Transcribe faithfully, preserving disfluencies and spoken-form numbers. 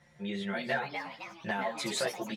I'm using right now. Now, two cycle